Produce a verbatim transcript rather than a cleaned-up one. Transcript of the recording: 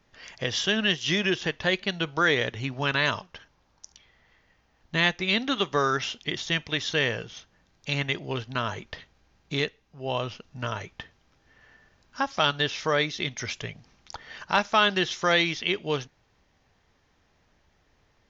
As soon as Judas had taken the bread, he went out. Now at the end of the verse, it simply says, and it was night. It was night. I find this phrase interesting. I find this phrase, it was